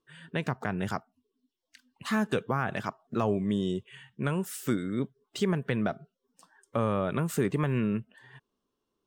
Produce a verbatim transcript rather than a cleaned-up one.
ในกลับกันนะครับถ้าเกิดว่านะครับเรามีหนังสือที่มันเป็นแบบเอ่อหนังสือที่มัน